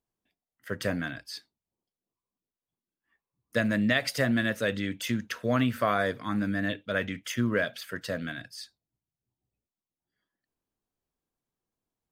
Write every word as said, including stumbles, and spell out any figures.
for ten minutes. Then the next ten minutes, I do two twenty-five on the minute, but I do two reps for ten minutes.